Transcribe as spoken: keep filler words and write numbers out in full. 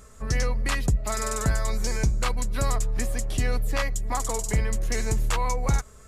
Real bitch, hundred rounds in a double drum. This a kill tech. Marco been in prison for a while.